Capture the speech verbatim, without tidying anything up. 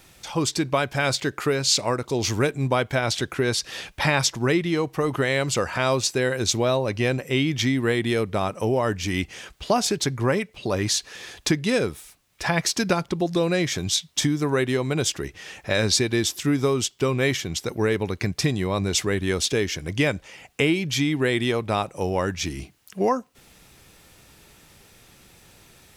hosted by Pastor Chris, articles written by Pastor Chris. Past radio programs are housed there as well. Again, a g radio dot org. Plus, it's a great place to give tax-deductible donations to the radio ministry, as it is through those donations that we're able to continue on this radio station. Again, a g radio dot org. Or